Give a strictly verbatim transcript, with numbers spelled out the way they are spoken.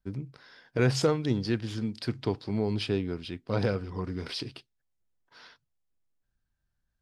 dedin. Ressam deyince bizim Türk toplumu onu şey görecek. Bayağı bir hor görecek.